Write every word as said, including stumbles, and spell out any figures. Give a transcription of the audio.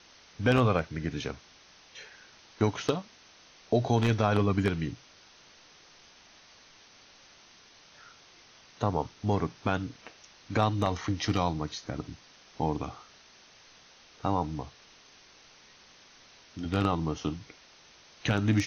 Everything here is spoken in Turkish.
ben olarak mı gideceğim? Yoksa o konuya dahil olabilir miyim? Tamam moruk, ben Gandalf'ın çırağı almak isterdim orada. Tamam mı? Neden almasın? Kendim